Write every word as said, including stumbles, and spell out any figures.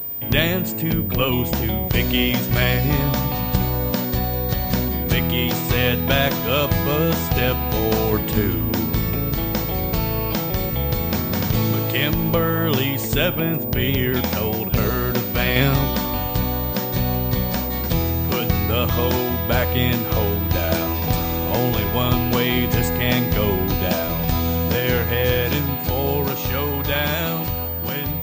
Dance too close to Vicky's man. Vicky said back up a step or two. But Kimberly's seventh beer told her to vamp, putting the hoe back in hold down. Only one way this can go down. They're heading for a showdown.